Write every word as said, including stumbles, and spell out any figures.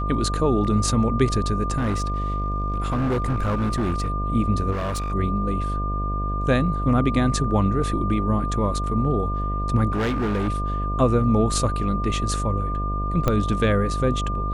It was cold and somewhat bitter to the taste, but hunger compelled me to eat it, even to the last green leaf. Then, when I began to wonder if it would be right to ask for more, to my great relief, other more succulent dishes followed, composed of various vegetables.